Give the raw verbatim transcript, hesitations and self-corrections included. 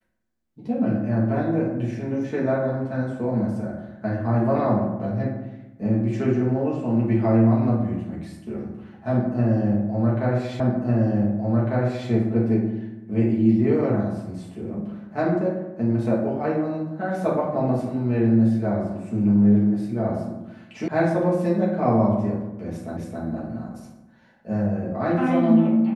Değil mi? Yani ben de düşündüğüm şeylerden bir tanesi o mesela. Hani hayvan almak. Ben hep e, bir çocuğum olursa onu bir hayvanla büyütmek istiyorum. Hem e, ona karşı hem e, ona karşı şefkati ve iyiliği öğrensin istiyorum. Hem de hani mesela o hayvanın her sabah mamasının verilmesi lazım, suyunun verilmesi lazım. Çünkü her sabah senin de kahvaltı yapıp beslen, beslenmen lazım. E, aynı Aynen zamanda öyle.